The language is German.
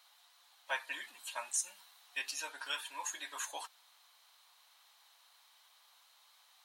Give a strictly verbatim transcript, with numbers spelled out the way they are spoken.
Bei Blütenpflanzen wird dieser Begriff nur für die Befruchtung